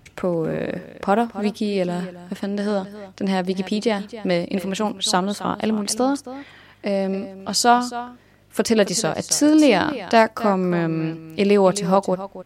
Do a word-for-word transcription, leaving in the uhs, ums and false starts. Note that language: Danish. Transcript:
på øh, Potter-wiki, eller hvad fanden det hedder, den her Wikipedia med information samlet fra alle mulige steder. Øhm, og så fortæller de så, at tidligere, der kom øhm, elever til Hogwarts